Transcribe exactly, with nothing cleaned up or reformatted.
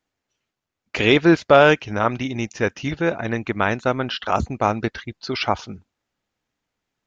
Gravelsberg nahm die Initiative, einen gemeinsamen Straßenbahnbetrieb zu schaffen.